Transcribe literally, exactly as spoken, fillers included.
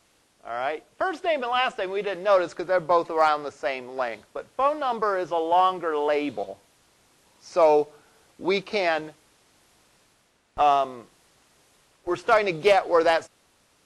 All right. First name and last name we didn't notice because they're both around the same length. But phone number is a longer label. So we can, um, we're starting to get where that's